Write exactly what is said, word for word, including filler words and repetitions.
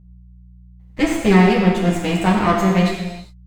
This theory, which was based on observation